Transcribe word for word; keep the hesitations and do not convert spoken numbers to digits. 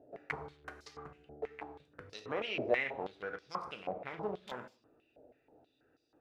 There's many examples where the customer comes in contact